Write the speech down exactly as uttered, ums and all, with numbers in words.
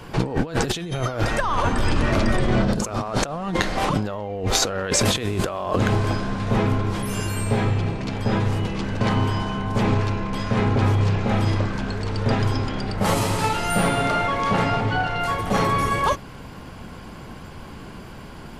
What, what? A shitty pepper? Dog! Is it a hot dog? No, sir, it's a shitty dog.